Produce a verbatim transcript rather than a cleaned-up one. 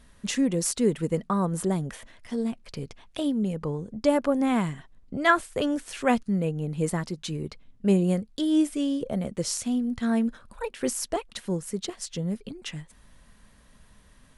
Trudeau stood within arm's length, collected, amiable, debonair, nothing threatening in his attitude, merely an easy and at the same time quite respectful suggestion of interest.